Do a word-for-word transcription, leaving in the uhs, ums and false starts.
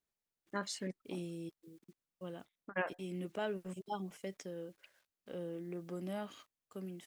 Absolument. Et voilà Voilà. et ne pas le voir en fait, heu heu, le bonheur comme une